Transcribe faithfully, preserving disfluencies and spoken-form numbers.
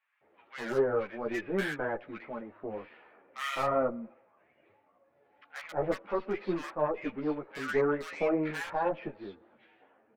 aware of what is in Matthew twenty-four. Um, I have purposely sought to deal with some very plain passages